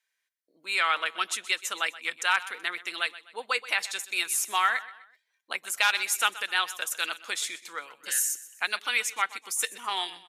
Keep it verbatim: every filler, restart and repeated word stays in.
we are. Like, once you get to, like, your doctorate and everything, like, we're way past just being smart. Like, there's got to be something else that's going to push you through. Because I know plenty of smart people sitting home